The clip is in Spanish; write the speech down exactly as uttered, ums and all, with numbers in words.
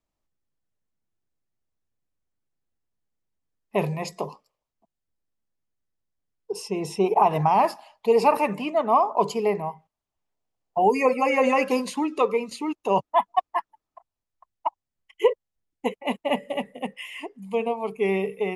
Ernesto. Sí, sí. Además, tú eres argentino, ¿no? ¿O chileno? Uy, uy, uy, uy, uy, qué insulto, qué insulto. Bueno, porque